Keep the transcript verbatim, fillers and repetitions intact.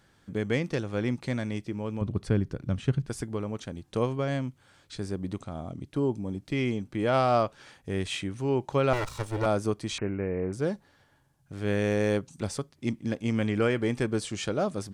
באינטל, אבל אם כן, אני הייתי מאוד מאוד רוצה להמשיך להתעסק בעולמות שאני טוב בהם, שזה בדיוק המיתוג, מוניטין, פי אר, שיווק, כל החבילה הזאת של זה, ולעשות, אם, אם אני לא אהיה באינטל באיזשהו שלב, אז